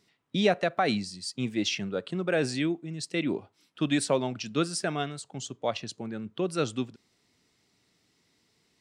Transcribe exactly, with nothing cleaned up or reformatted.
e até países, investindo aqui no Brasil e no exterior. Tudo isso ao longo de doze semanas, com suporte respondendo todas as dúvidas